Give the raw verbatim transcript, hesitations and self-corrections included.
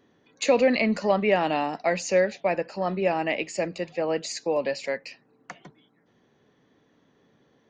Children in Columbiana are served by the Columbiana Exempted Village School District.